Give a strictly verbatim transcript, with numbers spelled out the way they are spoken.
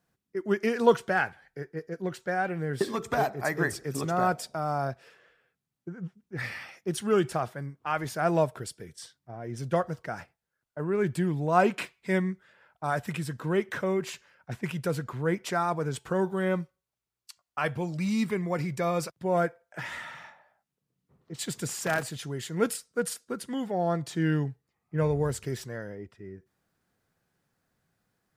it, it looks bad. It, it, it looks bad. And there's, it looks bad. It, I agree. It's, it's it not, bad. uh, it's really tough. And obviously I love Chris Bates. Uh, he's a Dartmouth guy. I really do like him. Uh, I think he's a great coach. I think he does a great job with his program. I believe in what he does, but it's just a sad situation. Let's let's let's move on to, you know, the worst case scenario, AT.